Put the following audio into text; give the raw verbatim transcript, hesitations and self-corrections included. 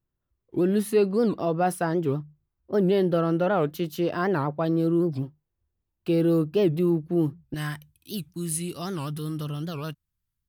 Olusegun Obasanjo, onye ndọrọndọrọ ọchịchị a na-akwanyere ùgwù, kere òkè dị ukwuu n'ịkpụzi ọnọdụ ndọrọndọrọ ọchịchị.